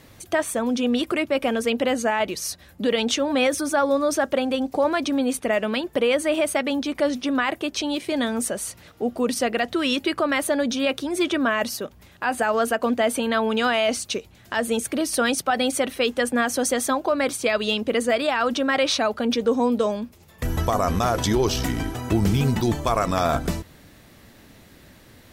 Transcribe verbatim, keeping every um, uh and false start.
Capacitação de micro e pequenos empresários. Durante um mês, os alunos aprendem como administrar uma empresa e recebem dicas de marketing e finanças. O curso é gratuito e começa no dia quinze de março. As aulas acontecem na UniOeste. As inscrições podem ser feitas na Associação Comercial e Empresarial de Marechal Cândido Rondon. Paraná de hoje, unindo o Paraná.